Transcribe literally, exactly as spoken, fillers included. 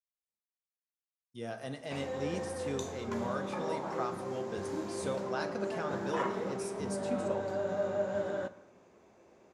Yeah, and, and it leads to a marginally profitable business. So lack of accountability, it's it's twofold.